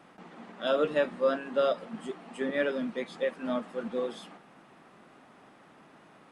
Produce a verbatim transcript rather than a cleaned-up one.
I would have won the Junior Olympics if not for those